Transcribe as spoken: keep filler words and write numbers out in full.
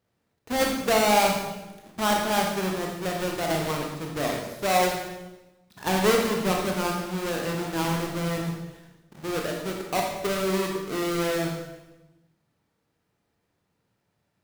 take the podcast to the next level that I want it to go. So I will be jumping on here every now and again, do a quick update, and